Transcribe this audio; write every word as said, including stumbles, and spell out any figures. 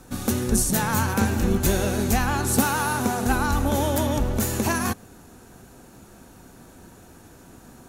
Selalu dengan suaramu.